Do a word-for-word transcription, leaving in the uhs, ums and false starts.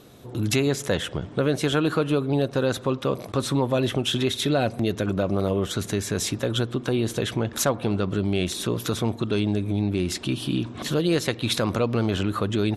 Gdzie jesteśmy? No więc jeżeli chodzi o gminę Terespol, to podsumowaliśmy trzydzieści lat nie tak dawno na uroczystej sesji, także tutaj jesteśmy w całkiem dobrym miejscu w stosunku do innych gmin wiejskich i to nie jest jakiś tam problem, jeżeli chodzi o